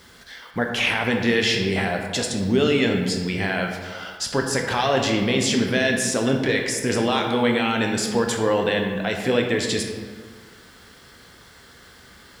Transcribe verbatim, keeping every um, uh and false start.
Mark Cavendish, and we have Justin Williams, and we have sports psychology, mainstream events, Olympics. There's a lot going on in the sports world, and I feel like there's just